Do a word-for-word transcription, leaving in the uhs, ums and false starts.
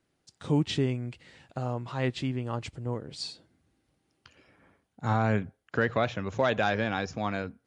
coaching um, high-achieving entrepreneurs? Uh, great question. Before I dive in, I just want to